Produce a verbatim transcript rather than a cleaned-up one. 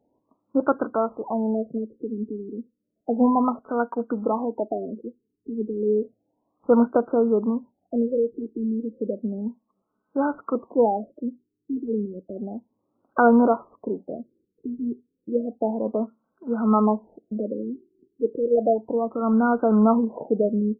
Nepotrpel si ani nesmičky v interiéri. Ak mu mama chcela kúpiť drahé topánky, povedali, že mu stačia jedny a nezrejší pomíru chudobným. Jeho skutky lásky neboli nepadné, ale neraz skryté. Jeho pohrebe, jeho mama s Debou, že podľa bol priateľom naozaj mnohých chudobných